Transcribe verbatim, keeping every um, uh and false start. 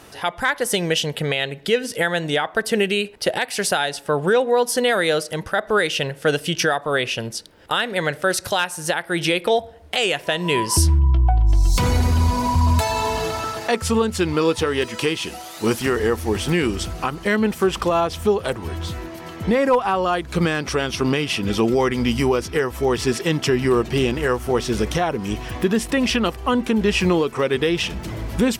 how practicing Mission Command gives airmen the opportunity to exercise for real-world scenarios in preparation for the future operations. I'm Airman First Class Zachary Jekyll, A F N News. Excellence in military education. With your Air Force News, I'm Airman First Class Phil Edwards. NATO Allied Command Transformation is awarding the U S Air Force's Inter-European Air Forces Academy the distinction of unconditional accreditation. This